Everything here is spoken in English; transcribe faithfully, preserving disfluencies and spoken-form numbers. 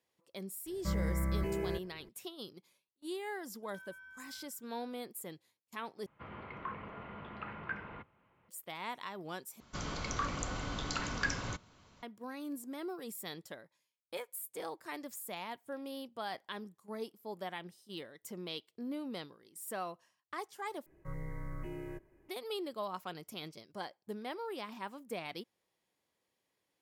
and seizures in twenty nineteen. Years worth of precious moments and countless that I once hit my brain's memory center. It's still kind of sad for me, but I'm grateful that I'm here to make new memories. So I try to... Didn't mean to go off on a tangent, but the memory I have of Daddy